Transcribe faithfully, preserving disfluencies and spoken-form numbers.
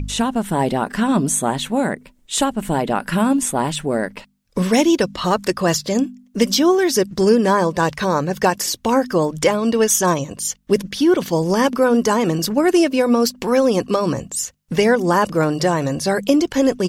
Shopify.com slash work. Shopify.com slash work. Ready to pop the question? The jewelers at Blue Nile dot com have got sparkle down to a science with beautiful lab-grown diamonds worthy of your most brilliant moments. Their lab-grown diamonds are independently